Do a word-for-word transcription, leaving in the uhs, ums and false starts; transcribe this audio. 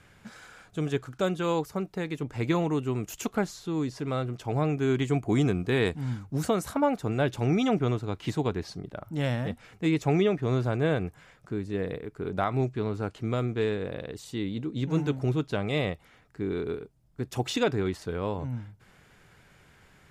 좀 이제 극단적 선택의 좀 배경으로 좀 추측할 수 있을 만한 좀 정황들이 좀 보이는데 음. 우선 사망 전날 정민용 변호사가 기소가 됐습니다. 예. 네. 근데 이게 정민용 변호사는 그 이제 그 남욱 변호사, 김만배 씨 이분들 음. 공소장에 그, 그 적시가 되어 있어요. 음.